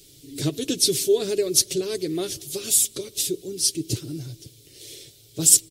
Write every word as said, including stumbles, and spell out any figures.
Kapitel zuvor hat er uns klar gemacht, was Gott für uns getan hat. Was